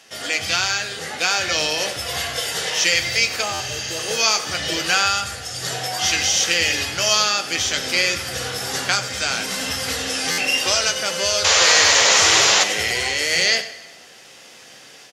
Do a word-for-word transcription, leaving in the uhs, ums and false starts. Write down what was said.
לגל גלו, שהפיקה את אירוע החתונה של, של נועה ושקד קפטן. כל הכבוד.